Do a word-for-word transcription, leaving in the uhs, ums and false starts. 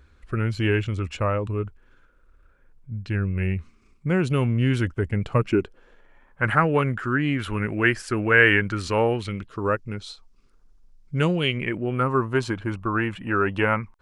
pronunciations of childhood. Dear me, there's no music that can touch it, and how one grieves when it wastes away and dissolves into correctness, knowing it will never visit his bereaved ear again.